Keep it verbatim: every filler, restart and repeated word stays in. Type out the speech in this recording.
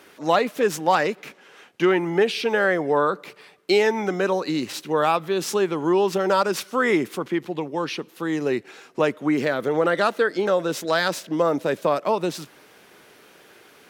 Life is like doing missionary work in the Middle East, where obviously the rules are not as free for people to worship freely like we have. And when I got their email this last month, I thought, oh, this is